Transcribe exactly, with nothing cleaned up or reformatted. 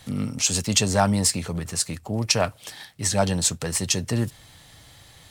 Što se tiče zamjenskih obiteljskih kuća, izgrađene su pedeset četiri.